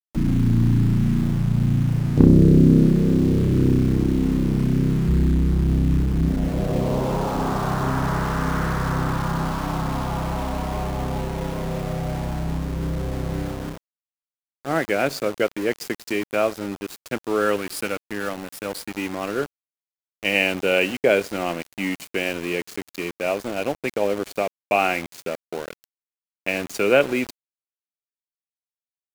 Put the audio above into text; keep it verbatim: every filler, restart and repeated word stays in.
Alright guys, so I've got the X sixty-eight thousand just temporarily set up here on this L C D monitor. And uh, you guys know I'm a huge fan of the X sixty-eight thousand. I don't think I'll ever stop buying stuff for it. And so that leads